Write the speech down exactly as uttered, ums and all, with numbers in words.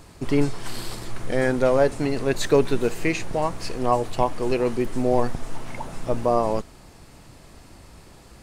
And uh, let me let's go to the fish box, and I'll talk a little bit more about